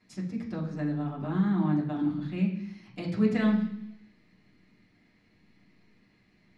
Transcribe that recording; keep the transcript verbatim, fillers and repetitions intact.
שטיק טוק זה הדבר הבא, או הדבר הנוכחי. טוויטר.